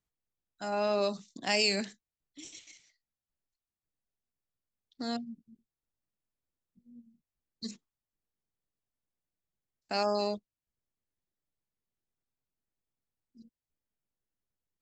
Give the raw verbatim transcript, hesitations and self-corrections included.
اه، ايوه. اه. اه.